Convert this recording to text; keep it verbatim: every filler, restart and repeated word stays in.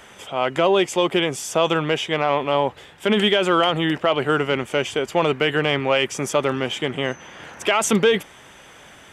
Uh, Gull Lake's located in southern Michigan. I don't know if any of you guys are around here, you've probably heard of it and fished it. It's one of the bigger name lakes in southern Michigan here. It's got some big